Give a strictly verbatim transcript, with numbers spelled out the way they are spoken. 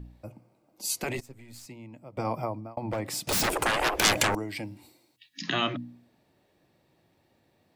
studies have you seen about how mountain bikes specifically impact erosion? Um,